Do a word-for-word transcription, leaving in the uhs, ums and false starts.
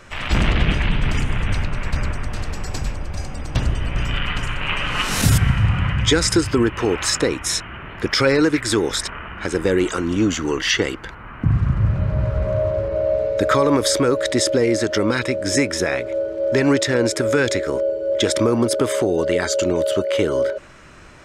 Just as the report states, the trail of exhaust has a very unusual shape. The column of smoke displays a dramatic zigzag, then returns to vertical just moments before the astronauts were killed.